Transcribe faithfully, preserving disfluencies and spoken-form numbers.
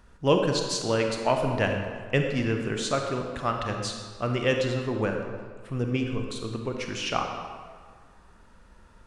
Locusts' legs, often dead, emptied of their succulent contents on the edges of the web from the meat hooks of the butcher's shop.